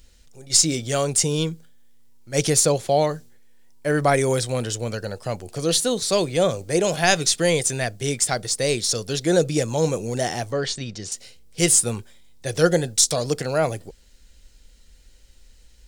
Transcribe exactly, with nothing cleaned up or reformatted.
when you see a young team make it so far, everybody always wonders when they're going to crumble because they're still so young. They don't have experience in that big type of stage. So there's going to be a moment when that adversity just hits them that they're going to start looking around like,